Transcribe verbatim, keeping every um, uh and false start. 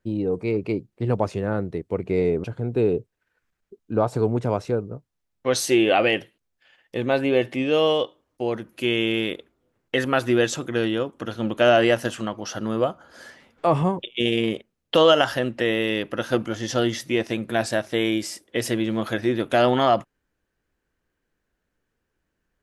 o qué, qué, qué es lo apasionante? Porque mucha gente lo hace con mucha pasión, ¿no? Pues sí, a ver, es más divertido porque es más diverso, creo yo. Por ejemplo, cada día haces una cosa nueva. Ajá. Eh, toda la gente, por ejemplo, si sois diez en clase, hacéis ese mismo ejercicio, cada uno